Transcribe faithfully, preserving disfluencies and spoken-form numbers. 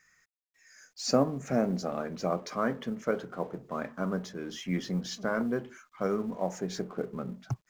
Some fanzines are typed and photocopied by amateurs using standard home office equipment.